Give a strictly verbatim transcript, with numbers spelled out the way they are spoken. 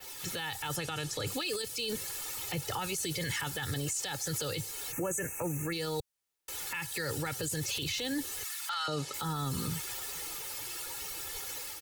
that as I got into like weightlifting, I obviously didn't have that many steps. And so it wasn't a real accurate representation of, um,